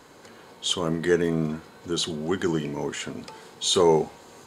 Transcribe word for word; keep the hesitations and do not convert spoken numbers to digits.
So I'm getting this wiggly motion. So